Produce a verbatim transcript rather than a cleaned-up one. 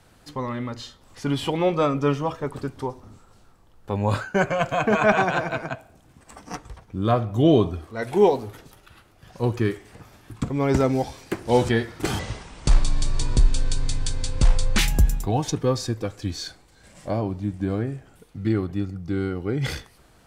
pendant les matchs. C'est le surnom d'un joueur qui est à côté de toi. Pas moi. La gourde. La gourde. Ok. Comme dans les amours. Ok. Comment s'appelle cette actrice? A. Odile de Ré. B. Odile de Ré.